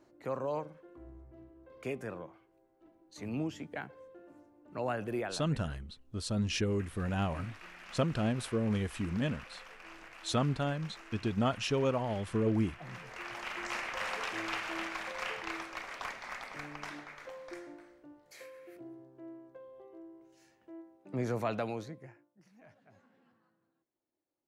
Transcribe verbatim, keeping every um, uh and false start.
Qué horror, qué terror. Sin música no valdría la pena. Sometimes the sun showed for an hour, sometimes for only a few minutes. Sometimes it did not show at all for a week. Me hizo falta música.